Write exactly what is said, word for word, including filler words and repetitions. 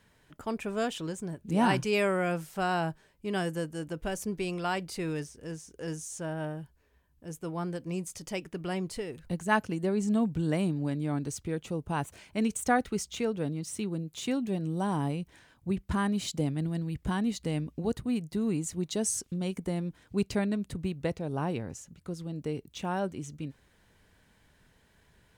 Controversial, isn't it? The yeah. idea of uh, you know the, the, the person being lied to as as as uh, as the one that needs to take the blame too. Exactly. There is no blame when you're on the spiritual path, and it starts with children. You see, when children lie, we punish them, and when we punish them, what we do is we just make them, we turn them to be better liars, because when the child is being